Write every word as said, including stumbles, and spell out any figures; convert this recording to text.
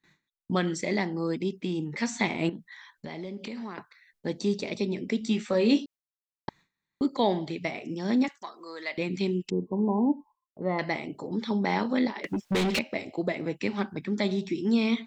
Mình sẽ là người đi tìm khách sạn và lên kế hoạch và chi trả cho những cái chi phí. Cuối cùng thì bạn nhớ nhắc mọi người là đem thêm kem chống nắng và bạn cũng thông báo với lại bên các bạn của bạn về kế hoạch mà chúng ta di chuyển nha.